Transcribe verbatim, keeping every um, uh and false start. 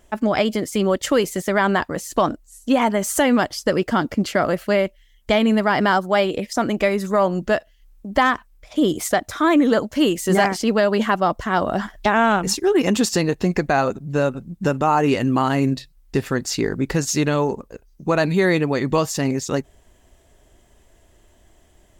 have more agency, more choices around that response. Yeah, there's so much that we can't control. If we're gaining the right amount of weight, if something goes wrong, but that piece, that tiny little piece is yeah. actually where we have our power. Yeah. It's really interesting to think about the the body and mind difference here, because, you know, what I'm hearing and what you're both saying is like,